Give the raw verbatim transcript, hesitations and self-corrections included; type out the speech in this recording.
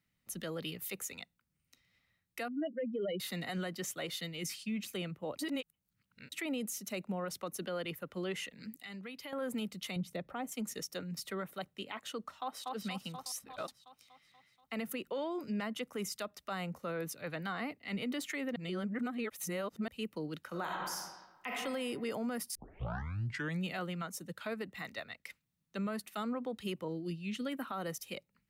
responsibility of fixing it. Government regulation and legislation is hugely important. The industry needs to take more responsibility for pollution, and retailers need to change their pricing systems to reflect the actual cost of making clothes. And if we all magically stopped buying clothes overnight, an industry that people would collapse. Actually, we almost during the early months of the COVID pandemic. The most vulnerable people were usually the hardest hit.